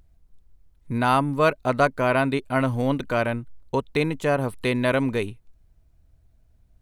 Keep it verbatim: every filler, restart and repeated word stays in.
ਨਾਮਵਰ ਅਦਾਕਾਰਾਂ ਦੀ ਅਣਹੋਂਦ ਕਾਰਨ ਉਹ ਤਿੰਨ ਚਾਰ ਹਫ਼ਤੇ ਨਰਮ ਗਈ.